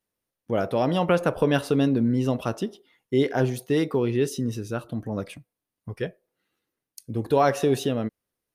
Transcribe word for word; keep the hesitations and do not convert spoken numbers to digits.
Voilà, tu auras mis en place ta première semaine de mise en pratique et ajusté et corrigé si nécessaire ton plan d'action. OK? Donc tu auras accès aussi à ma